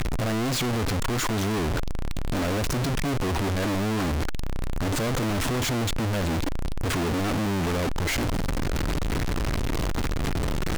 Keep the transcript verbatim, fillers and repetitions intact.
My answer that the push was rude, and I left it to people who had no room, and thought that my fortune must be heavy if it would not move without pushing.